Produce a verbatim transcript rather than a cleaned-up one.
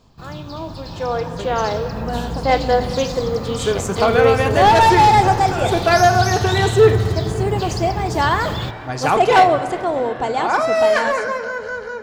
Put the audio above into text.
I'm overjoyed, child, said the freaking magician. Você tá olhando a minha telinha assim? Você tá olhando a minha telinha assim? Que absurdo, é você, mas já? Mas já você o quê? Que é o, você que é o palhaço, ah, seu palhaço?